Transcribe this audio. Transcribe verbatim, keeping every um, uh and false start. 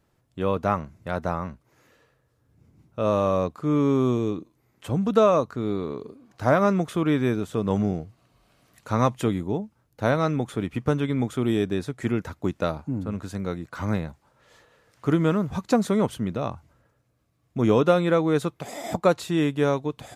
여당, 야당, 어, 그 전부 다 그 다양한 목소리에 대해서 너무 강압적이고 다양한 목소리, 비판적인 목소리에 대해서 귀를 닫고 있다. 음. 저는 그 생각이 강해요. 그러면은 확장성이 없습니다. 뭐 여당이라고 해서 똑같이 얘기하고